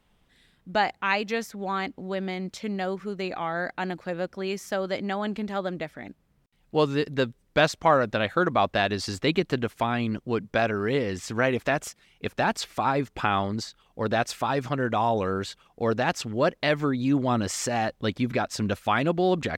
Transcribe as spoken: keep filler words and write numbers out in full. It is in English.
But I just want women to know who they are unequivocally so that no one can tell them different. Well, the the best part that I heard about that is is they get to define what better is, right? If that's if that's five pounds or that's five hundred dollars or that's whatever you want to set, like you've got some definable objectives.